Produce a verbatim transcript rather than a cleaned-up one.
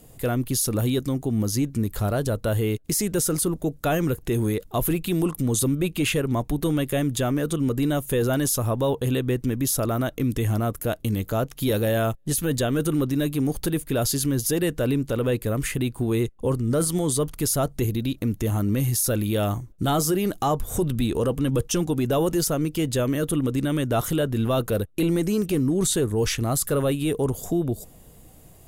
कराम की सलाहियतों को मजीद निखारा जाता है। इसी तसलसल को कायम रखते हुए अफ्रीकी मुल्क मोजम्बिक के शहर मापुतो में कायम जामियातुल मदीना फैजान सहाबा और अहले बैत में भी सालाना इम्तिहानात का इनेकाद किया गया, जिसमें जामियातुल मदीना की मुख्तलिफ क्लासेस में ज़ेर तालीम तलबा कराम शरीक हुए और नज़्म व ज़ब्त के साथ तहरीरी इम्तिहान में हिस्सा लिया। नाजरीन, आप खुद भी और अपने बच्चों को भी दावत इस्लामी के जामियातुल मदीना में दाखिला दिलवा कर इल्म दीन के नूर से रोशनास करवाइए और खूब